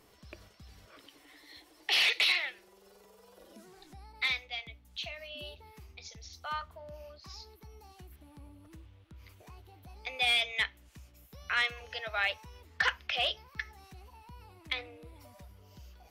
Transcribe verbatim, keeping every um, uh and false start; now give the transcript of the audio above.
And then a cherry and some sparkles. And then I'm gonna write cupcake and